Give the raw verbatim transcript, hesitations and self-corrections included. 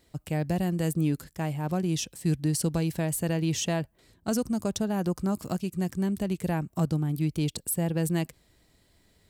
kell berendezniük kályhával és fürdőszobai felszereléssel. Azoknak a családoknak, akiknek nem telik rá, adománygyűjtést szerveznek.